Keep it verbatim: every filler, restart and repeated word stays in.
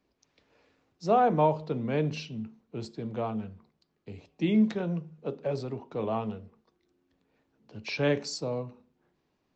Zij mochten Menschen aus dem Gangen. Ich denken, et es er auch gelangen. Das Schicksal